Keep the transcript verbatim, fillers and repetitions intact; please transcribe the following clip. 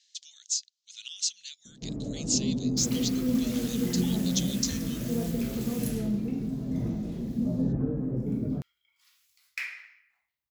Sports. With an awesome network and great savings, there's never been a better time to join T-Mobile.